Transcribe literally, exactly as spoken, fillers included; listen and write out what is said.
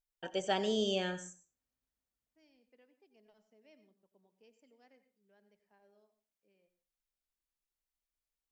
artesanías. Sí, pero viste que no se ve mucho, como que ese lugar es- lo han dejado, eh,